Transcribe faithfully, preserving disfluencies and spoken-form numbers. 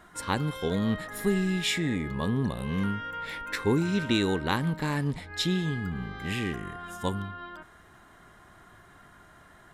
残红飞絮蒙蒙，垂柳阑干尽日风。